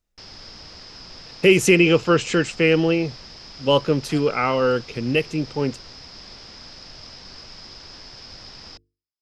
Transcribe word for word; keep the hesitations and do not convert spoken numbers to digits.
Hey, San Diego First Church family. Welcome to our Connecting Points